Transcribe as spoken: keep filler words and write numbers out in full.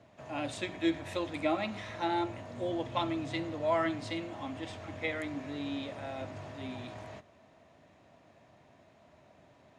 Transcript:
Uh, super duper filter going. Um, all the plumbing's in, the wiring's in. I'm just preparing the uh, the